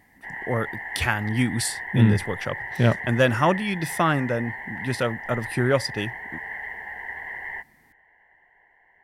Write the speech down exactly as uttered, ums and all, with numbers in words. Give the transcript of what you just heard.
or can use in mm. this workshop. Yeah. And then how do you define then, just out, out of curiosity,